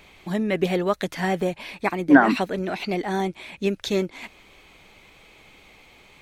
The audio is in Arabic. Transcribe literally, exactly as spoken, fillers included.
مهمة بهالوقت هذا، يعني نلاحظ نعم. إنه إحنا الآن يمكن